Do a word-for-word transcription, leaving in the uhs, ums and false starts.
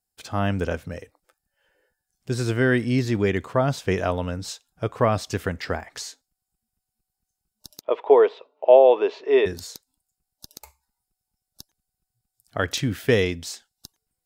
time that I've made. This is a very easy way to crossfade elements across different tracks. Of course, all this is are two fades